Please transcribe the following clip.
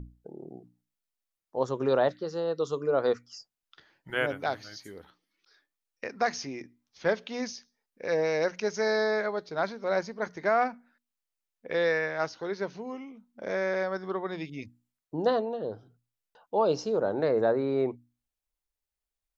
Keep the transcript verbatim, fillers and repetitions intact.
Όσο γλύωρα έρχεσαι, τόσο γλύωρα φεύγεις. Ναι, ναι, εντάξει, ναι, σίγουρα. Ε, εντάξει, φεύγεις, ε, έρχεσαι από τσενάση, τώρα εσύ πρακτικά ε, ασχολείσαι full ε, με την προπονητική. Ναι, ναι. Όχι, σίγουρα, ναι. Δηλαδή,